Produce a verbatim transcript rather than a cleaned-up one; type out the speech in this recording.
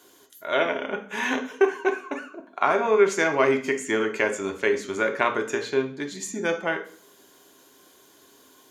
Uh, I don't understand why he kicks the other cats in the face. Was that competition? Did you see that part?